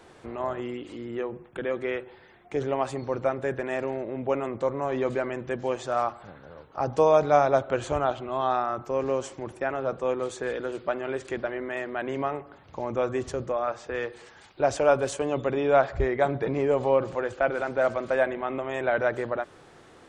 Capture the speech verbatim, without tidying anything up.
¿no? Y, y yo creo que, que es lo más importante, tener un, un buen entorno y obviamente pues a, a todas la, las personas, ¿no? A todos los murcianos, a todos los, eh, los españoles que también me, me animan, como tú has dicho, todas eh, las horas de sueño perdidas que, que han tenido por, por estar delante de la pantalla animándome, la verdad que para